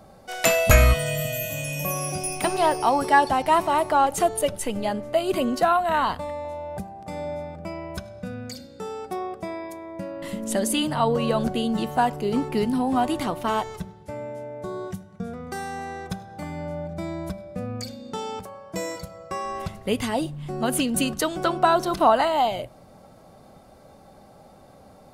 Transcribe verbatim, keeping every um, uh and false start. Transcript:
今日我會教大家化一個七夕情人 dating 妝啊！首先我會用電熱髮捲捲好我啲頭髮，你睇我似唔似中東包租婆呢？